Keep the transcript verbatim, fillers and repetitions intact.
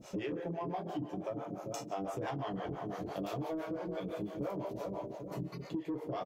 ele como uma maquita, tá? Tá encerramento. Ela não vai dar o que que eu faço?